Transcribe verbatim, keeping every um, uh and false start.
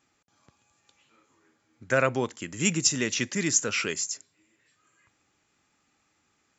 доработки двигателя четыреста шесть